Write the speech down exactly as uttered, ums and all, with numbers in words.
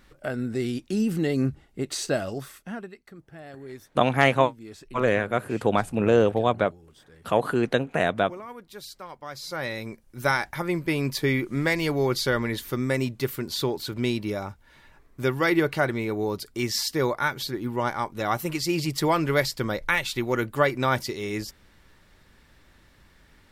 And the evening itself, how did it compare with ต้องให้เขาเลยก็คือโทมัสมุลเลอร์เพราะว่าแบบเขาคือตั้งแต่แบบ Well, I would just start by saying that having been to many award ceremonies for many different sorts of media, the Radio Academy Awards is still absolutely right up there. I think it's easy to underestimate actually what a great night it is.